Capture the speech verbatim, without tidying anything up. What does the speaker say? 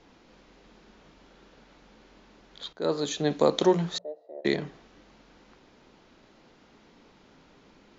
сказочный патруль все серии